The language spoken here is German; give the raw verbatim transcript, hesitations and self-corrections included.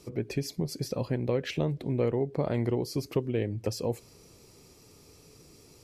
Analphabetismus ist auch in Deutschland und Europa ein großes Problem, das oft